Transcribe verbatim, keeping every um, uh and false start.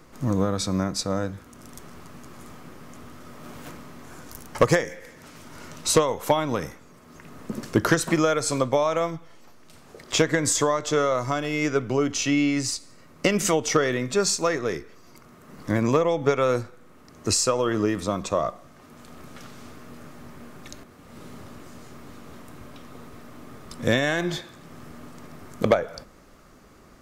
More lettuce on that side. Okay, so finally, the crispy lettuce on the bottom, chicken, sriracha, honey, the blue cheese, infiltrating just slightly, and a little bit of the celery leaves on top. And the bite.